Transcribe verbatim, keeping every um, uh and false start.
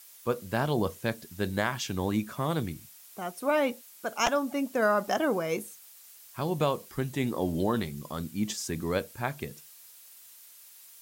But that'll affect the national economy. That's right, but I don't think there are better ways. How about printing a warning on each cigarette packet?